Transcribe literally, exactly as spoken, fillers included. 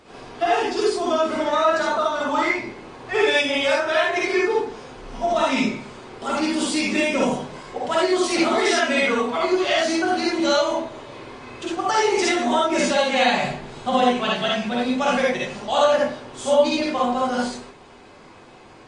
जिसको मैं बनवाना चाहता हूं मैं वही नहीं नहीं यार मैं निखिल को ओ पाली पाली तो सी ग्रेट हो ओ पाली तो सी हमेशा ग्रेट हो पाली तो ऐसी तकलीफ निकालो जो पता ही नहीं चले भगवान के स्टाइल क्या है हमारी पाली पाली पाली परफेक्ट है और अगर सौगी के पापा का